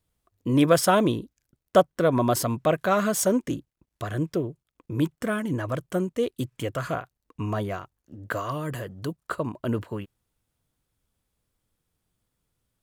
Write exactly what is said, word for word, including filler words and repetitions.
निवसामि, तत्र मम सम्पर्काः सन्ति, परन्तु मित्राणि न वर्तन्ते इत्यतः मया गाढदुःखम् अनुभूयते।